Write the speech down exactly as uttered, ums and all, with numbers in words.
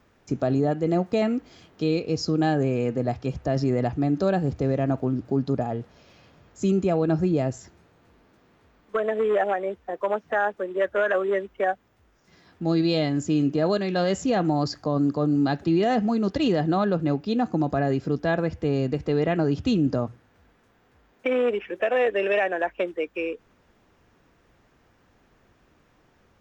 Municipalidad de Neuquén, que es una de, de las que está allí, de las mentoras de este verano cultural. Cintia, buenos días. Buenos días, Vanessa. ¿Cómo estás? Buen día a toda la audiencia. Muy bien, Cintia. Bueno, y lo decíamos, con, con actividades muy nutridas, ¿no? Los neuquinos, como para disfrutar de este, de este verano distinto. Sí, disfrutar de, del verano, la gente que...